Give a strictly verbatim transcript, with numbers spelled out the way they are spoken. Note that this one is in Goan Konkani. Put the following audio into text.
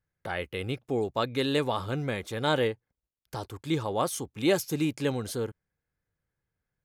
टायटॅनिक पळोवपाक गेल्लें वाहन मेळचें ना रे. तातूंतली हवा सोंपली आसतली इतले म्हणसर.